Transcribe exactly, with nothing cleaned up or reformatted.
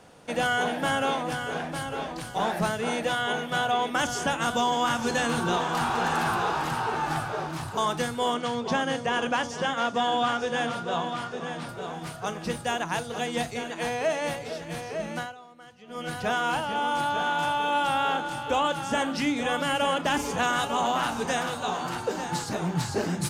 آفریدن مرا آفریدن مرا مست ابا عبدالله خادم و نوکر در بست ابا عبدالله آن که در حلقه این عشق مرا مجنون کرد داد زنجیر مرا دست ابا عبدالله